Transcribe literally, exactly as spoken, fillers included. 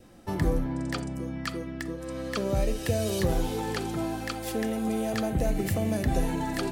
Feeling me, I'm a dog before my time.